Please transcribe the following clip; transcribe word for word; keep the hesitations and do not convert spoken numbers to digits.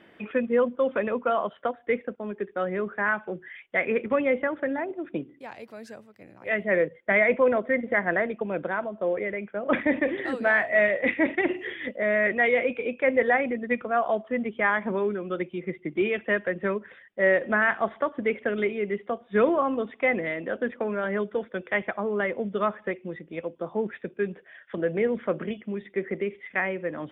Ik vind het heel tof en ook wel als stadsdichter vond ik het wel heel gaaf om... Ja, woon jij zelf in Leiden of niet? Ja, ik woon zelf ook in Leiden. Ja, zei het. Nou ja, ik woon al twintig jaar in Leiden. Ik kom uit Brabant, dat hoor jij denk ik wel. Oh, maar uh, uh, nou ja, ik, ik kende Leiden natuurlijk wel al twintig jaar gewoon omdat ik hier gestudeerd heb en zo. Uh, maar als stadsdichter leer je de stad zo anders kennen. En dat is gewoon wel heel tof. Dan krijg je allerlei opdrachten. Ik moest een keer op de hoogste punt van de meelfabriek moest ik een gedicht schrijven. En dan